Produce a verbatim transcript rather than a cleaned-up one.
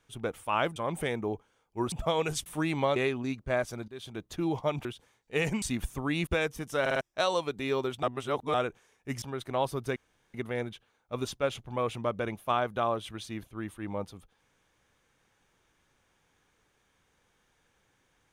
So bet five on FanDuel or bonus free Monday League Pass in addition to two hundred and receive three bets. It's a hell of a deal. There's not much about it. Customers can also take advantage of the special promotion by betting five dollars to receive three free months of